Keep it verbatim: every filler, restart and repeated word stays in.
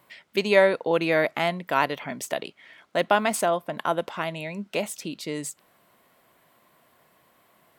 video, audio, and guided home study, led by myself and other pioneering guest teachers.